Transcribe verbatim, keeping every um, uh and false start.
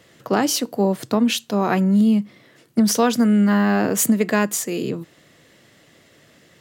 классику в том, что они им сложно на, с навигацией.